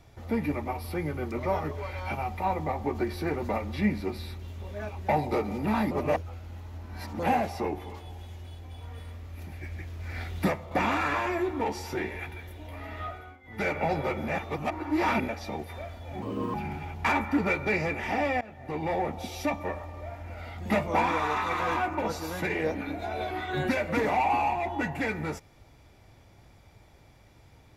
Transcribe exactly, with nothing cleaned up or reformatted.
thinking about singing in the dark, and I thought about what they said about Jesus on the night of Passover. The Bible said that on the night of the Passover, after that they had had the Lord's Supper, the Bible said that they all began to